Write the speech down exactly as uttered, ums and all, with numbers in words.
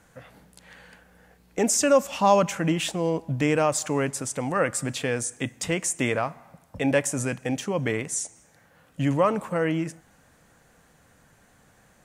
Instead of how a traditional data storage system works, which is it takes data, indexes it into a base, you run queries